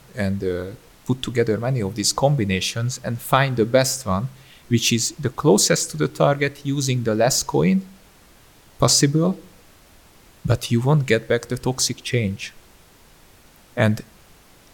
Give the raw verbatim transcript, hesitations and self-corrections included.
and uh, put together many of these combinations and find the best one, which is the closest to the target using the less coin possible, but you won't get back the toxic change. And